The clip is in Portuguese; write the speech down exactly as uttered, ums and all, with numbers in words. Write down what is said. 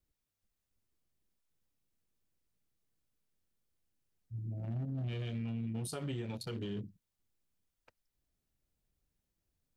Não, é, não, não sabia, não sabia.